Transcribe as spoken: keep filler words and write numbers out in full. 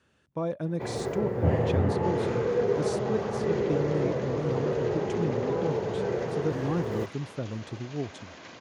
By an extraordinary chance also, the splits had been made around and between the dogs, so that neither of them fell into the water.